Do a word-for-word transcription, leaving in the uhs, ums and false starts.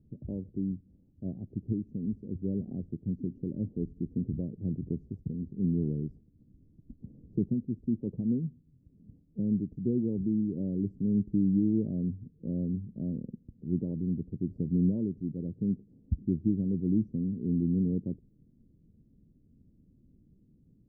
of the uh, applications as well as the conceptual efforts to think about political systems in new ways. So thank you, Steve, for coming. And today we'll be uh, listening to you um, um, uh, regarding the topics of Nunology, but I think your views on evolution in the new Europe